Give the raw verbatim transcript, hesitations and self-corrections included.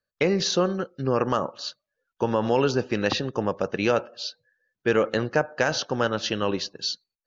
Ells són "normals", com a molt es defineixen com a patriotes, però en cap cas com a nacionalistes.